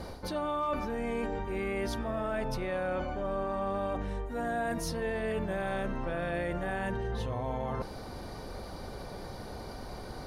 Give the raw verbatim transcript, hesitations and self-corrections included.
of thee is mightier far than sin and pain and sorrow.